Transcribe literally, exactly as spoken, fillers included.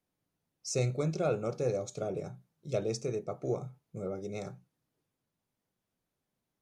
Se encuentra al norte de Australia y al este de Papúa Nueva Guinea.